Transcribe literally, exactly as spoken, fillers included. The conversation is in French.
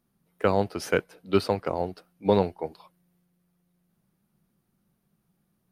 quarante-sept deux cent quarante Bonne Rencontre